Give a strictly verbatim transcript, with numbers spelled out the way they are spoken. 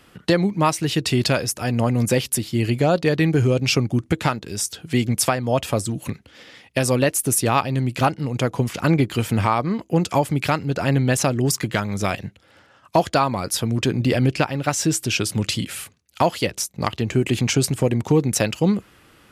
Der mutmaßliche Täter ist ein neunundsechzigjähriger, der den Behörden schon gut bekannt ist, wegen zwei Mordversuchen. Er soll letztes Jahr eine Migrantenunterkunft angegriffen haben und auf Migranten mit einem Messer losgegangen sein. Auch damals vermuteten die Ermittler ein rassistisches Motiv. Auch jetzt, nach den tödlichen Schüssen vor dem Kurdenzentrum,